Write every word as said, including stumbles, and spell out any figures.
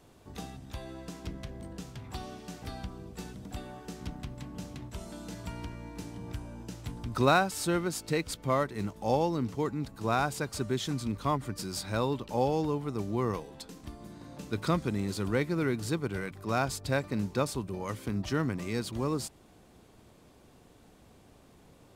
Glass Service takes part in all important glass exhibitions and conferences held all over the world. The company is a regular exhibitor at Glasstec in Dusseldorf in Germany, as well as